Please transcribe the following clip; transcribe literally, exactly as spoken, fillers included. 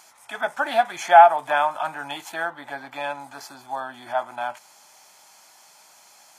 Give a pretty heavy shadow down underneath here because, again, this is where you have a natural